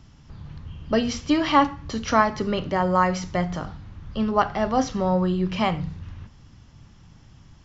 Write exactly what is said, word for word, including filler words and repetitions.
but you still have to try to make their lives better in whatever small way you can